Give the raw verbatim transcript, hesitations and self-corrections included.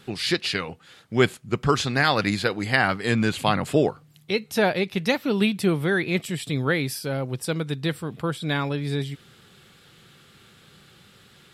shit show with the personalities that we have in this Final Four. It uh, it could definitely lead to a very interesting race uh, with some of the different personalities as you.